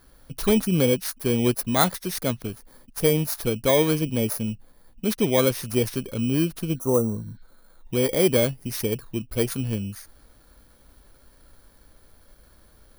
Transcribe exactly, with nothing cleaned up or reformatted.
Twenty minutes, during which Mark's discomfort changed to a dull resignation, Mister Waller suggested a move to the drawing-room, where Ada, he said, would play some hymns.